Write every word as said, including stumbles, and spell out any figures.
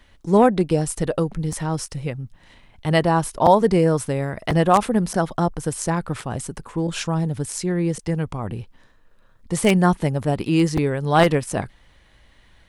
Lord de Guest had opened his house to him, and had asked all the Dales there, and had offered himself up as a sacrifice at the cruel shrine of a serious dinner party, to say nothing of that easier and lighter sacrifice